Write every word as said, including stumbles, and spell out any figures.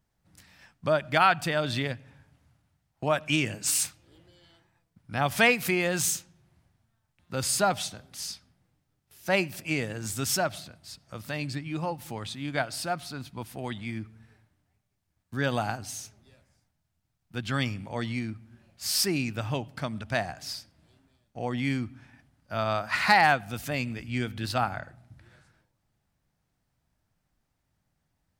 But God tells you what is. Now, faith is the substance. Faith is the substance of things that you hope for. So you got substance before you realize the dream, or you see the hope come to pass, or you uh, have the thing that you have desired.